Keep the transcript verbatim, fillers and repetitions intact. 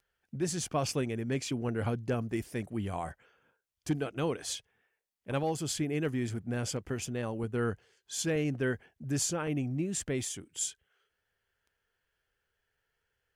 This is puzzling, and it makes you wonder how dumb they think we are to not notice. And I've also seen interviews with NASA personnel where they're saying they're designing new spacesuits